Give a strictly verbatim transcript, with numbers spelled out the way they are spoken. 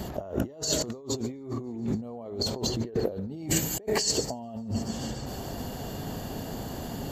Uh, yes, for those of you who know I was supposed to get a knee fixed on